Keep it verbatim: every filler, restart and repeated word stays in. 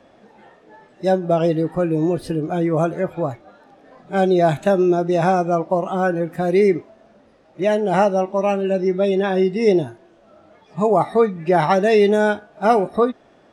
ينبغي لكل مسلم أيها الإخوة أن يهتم بهذا القرآن الكريم، لأن هذا القرآن الذي بين أيدينا هو حجة علينا أو حجة